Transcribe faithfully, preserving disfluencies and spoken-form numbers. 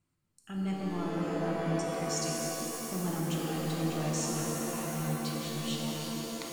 I'm never more aware that I'm thirsty than when I'm trying to enjoy a snack or a t-shirt.